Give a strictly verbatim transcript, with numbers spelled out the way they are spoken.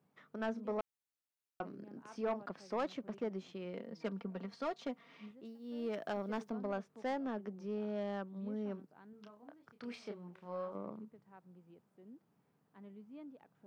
У нас была съемка в Сочи, последующие съемки были в Сочи, и у нас там была сцена, где мы тусим в